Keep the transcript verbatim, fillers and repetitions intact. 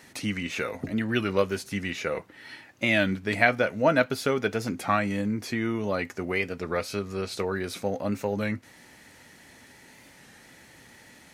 T V show, and you really love this T V show, and they have that one episode that doesn't tie into like the way that the rest of the story is full unfolding.